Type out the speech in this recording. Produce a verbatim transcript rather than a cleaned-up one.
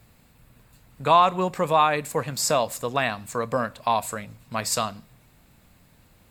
God will provide for himself the lamb for a burnt offering, my son.